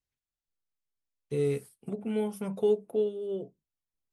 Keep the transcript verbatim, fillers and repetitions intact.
で、僕もその高校